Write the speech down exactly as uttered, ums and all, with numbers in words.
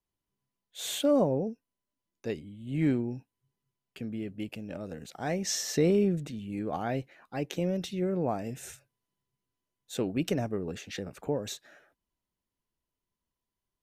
so that you can be a beacon to others. I saved you. I I came into your life so we can have a relationship, of course.